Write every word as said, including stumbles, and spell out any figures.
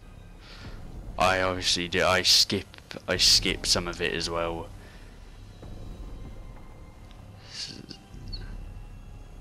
I obviously do. I skip. I skip some of it as well.